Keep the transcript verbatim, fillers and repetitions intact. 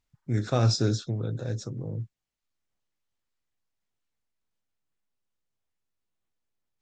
理发师出门带怎么？